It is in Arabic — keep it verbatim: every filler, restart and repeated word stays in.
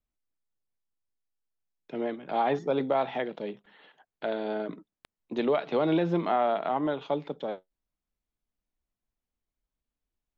تمام. آه، عايز اسالك بقى على حاجه. طيب، آه، دلوقتي وانا لازم أ- اعمل الخلطه بتاعت